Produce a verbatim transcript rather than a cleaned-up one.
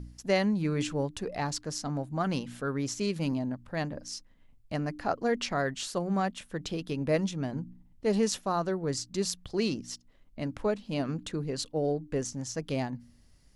It's then usual to ask a sum of money for receiving an apprentice, and the cutler charged so much for taking Benjamin that his father was displeased and put him to his old business again.